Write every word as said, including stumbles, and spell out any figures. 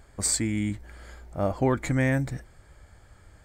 C uh, horde command,